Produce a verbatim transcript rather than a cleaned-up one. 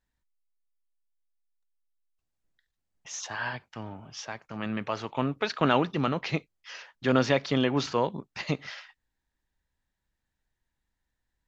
Exacto, exacto. Men, me pasó con, pues, con la última, ¿no? Que yo no sé a quién le gustó.